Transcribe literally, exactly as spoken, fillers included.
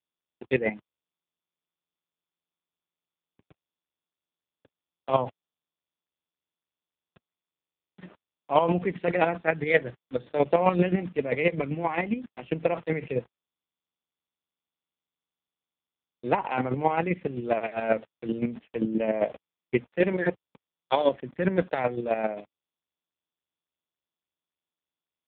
وكده يعني. اه اه ممكن تسجل على ساعات زيادة، بس هو طبعا لازم تبقى جايب مجموع عالي عشان تعرف تعمل كده. لا، مجموع عالي في ال في ال في, ال في الترم. اه في الترم بتاع ال